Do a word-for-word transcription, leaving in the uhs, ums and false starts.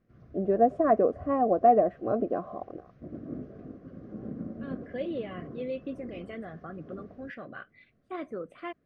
你觉得下酒菜我带点什么比较好呢？啊，可以呀、因为毕竟给人家暖房，你不能空手嘛。下酒菜